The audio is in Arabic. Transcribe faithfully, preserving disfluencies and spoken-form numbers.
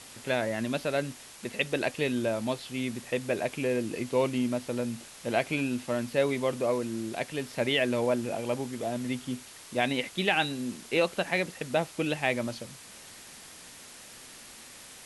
لا يعني مثلا بتحب الاكل المصري، بتحب الاكل الايطالي مثلا، الاكل الفرنساوي برضو، او الاكل السريع اللي هو اللي اغلبه بيبقى امريكي؟ يعني احكي لي عن ايه اكتر حاجة بتحبها في كل حاجة مثلا.